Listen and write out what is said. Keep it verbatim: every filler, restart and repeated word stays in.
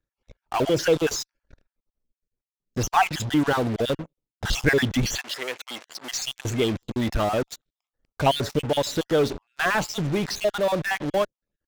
I will say this. This might just be round one. There's a very decent chance we, we see this game three times. College football sickos, massive week seven on deck. One